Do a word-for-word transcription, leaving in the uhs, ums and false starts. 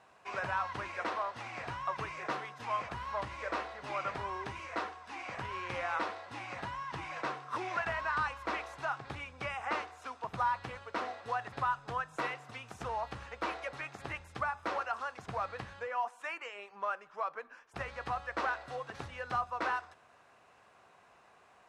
Let out with the funk, uh, with the street funk, funk that make you wanna move. Yeah. Cooler than the ice, mixed up in your head. Superfly can't produce what is pop one said. Speak soft and keep your big sticks strapped for the honey scrubbing. They all say they ain't money grubbing. Stay above the crap for the sheer love of rap.